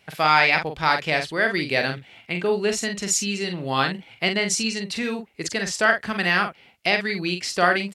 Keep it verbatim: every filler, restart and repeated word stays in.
Spotify, Apple Podcasts, wherever you get them, and go listen to season one. And then season two, it's going to start coming out every week starting